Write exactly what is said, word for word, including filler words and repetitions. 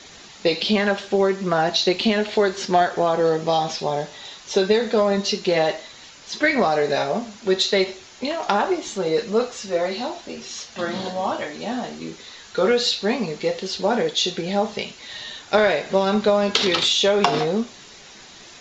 They can't afford much. They can't afford Smart Water or Boss Water. So they're going to get spring water, though, which they, you know, obviously it looks very healthy. Spring water, yeah. You go to a spring, you get this water. It should be healthy. All right, well, I'm going to show you